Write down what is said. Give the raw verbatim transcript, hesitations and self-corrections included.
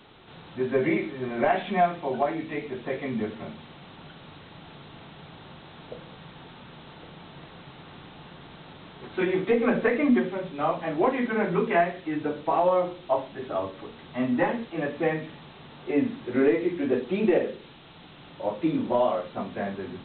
There's a re rationale for why you take the second difference. So you've taken a second difference now, and what you're going to look at is the power of this output. And that, in a sense, is related to the T del, or T var sometimes, as